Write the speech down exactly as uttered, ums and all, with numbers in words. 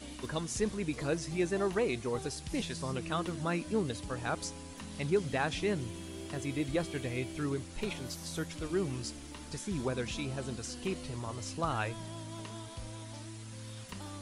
will come simply because he is in a rage or suspicious on account of my illness perhaps, and he'll dash in, as he did yesterday through impatience to search the rooms, to see whether she hasn't escaped him on the sly.